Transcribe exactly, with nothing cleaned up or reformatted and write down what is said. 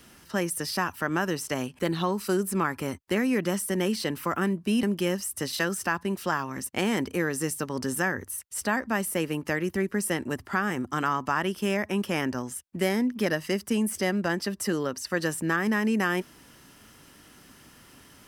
place to shop for Mother's Day than Whole Foods Market. They're your destination for unbeatable gifts to show-stopping flowers and irresistible desserts. Start by saving thirty-three percent with Prime on all body care and candles. Then get a fifteen-stem bunch of tulips for just nine ninety-nine.